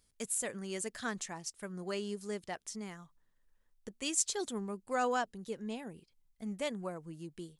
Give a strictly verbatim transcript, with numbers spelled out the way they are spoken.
It certainly is a contrast from the way you've lived up to now. But these children will grow up and get married, and then where will you be?